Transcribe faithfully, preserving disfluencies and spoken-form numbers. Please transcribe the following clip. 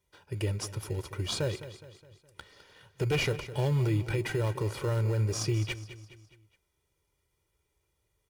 against the Fourth Crusade. The bishop on the patriarchal throne when the siege